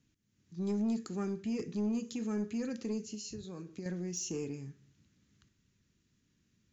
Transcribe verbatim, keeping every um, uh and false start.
Дневник вампи... Дневники вампира, третий сезон, первая серия.